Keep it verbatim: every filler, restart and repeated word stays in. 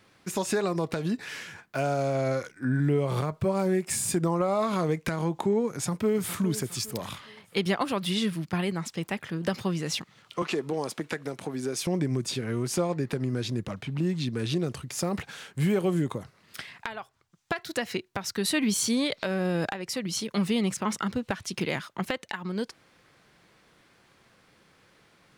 essentiel hein, dans ta vie. Euh, le rapport avec ces dents-là, avec ta reco, c'est un peu flou cette histoire. Eh bien, aujourd'hui, je vais vous parler d'un spectacle d'improvisation. Ok, bon, un spectacle d'improvisation, des mots tirés au sort, des thèmes imaginés par le public, j'imagine, un truc simple, vu et revu, quoi. Alors, pas tout à fait, parce que celui-ci, euh, avec celui-ci, on vit une expérience un peu particulière. En fait, Harmonautes